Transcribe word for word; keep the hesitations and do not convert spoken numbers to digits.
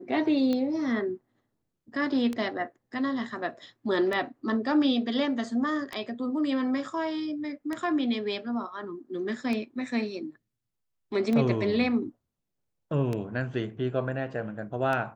ก็ดีพี่อ่านก็ดีแต่แบบก็นั่นแหละค่ะแบบเหมือนแบบมันก็มีเป็นเล่มแต่ส่วนมากไอ้การ์ตูนพวกนี้มันไม่ค่อยไม่ไม่ค่อยมีในเว็บหรือเปล่าคะหนูหนูไม่เคยไม่เคยเห็นอะเหมือนจะเอมีแต่เป็นเล่มอเออนั่นสิพี่ก็ไม่แน่ใจเหมือนกันเพราะว่า